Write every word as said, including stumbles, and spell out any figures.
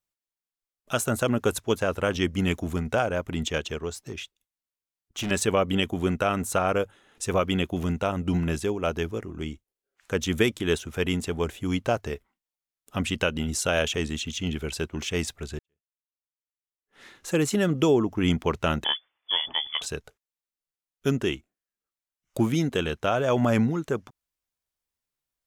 Asta înseamnă că îți poți atrage binecuvântarea prin ceea ce rostești. Cine se va binecuvânta în țară, se va binecuvânta în Dumnezeul adevărului, căci vechile suferințe vor fi uitate. Am citat din Isaia șaizeci și cinci, versetul șaisprezece. Să reținem două lucruri importante. Întâi, cuvintele tale au mai multă